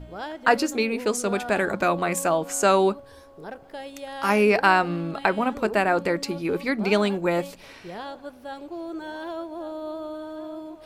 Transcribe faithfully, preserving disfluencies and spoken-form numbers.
I just made me feel so much better about myself. So I um I want to put that out there to you. If you're dealing with